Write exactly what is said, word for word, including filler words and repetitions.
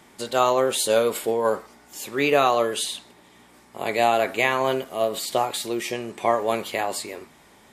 a dollar, so for three dollars I got a gallon of stock solution part one calcium.